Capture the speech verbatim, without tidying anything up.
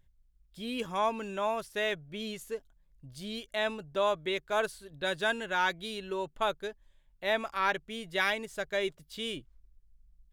की हम नओ सए बीस G am the bakers dozen ragi लोफक MRP जानि सकैत छी ?